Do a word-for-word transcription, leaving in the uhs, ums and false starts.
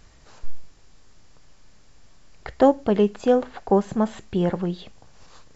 кто полетел в космос первый